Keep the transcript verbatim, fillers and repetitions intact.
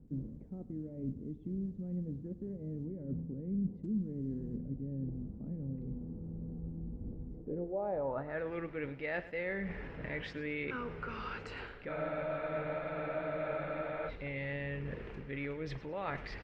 Copyright issues. My name is Drifter, and we are playing Tomb Raider again, finally. It's been a while. I had a little bit of a gap there. Actually... Oh, God. God. And the video was blocked.